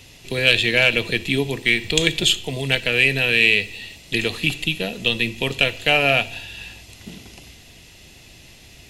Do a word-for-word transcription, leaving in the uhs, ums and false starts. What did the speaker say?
pueda llegar al objetivo, porque todo esto es como una cadena de, de logística donde importa cada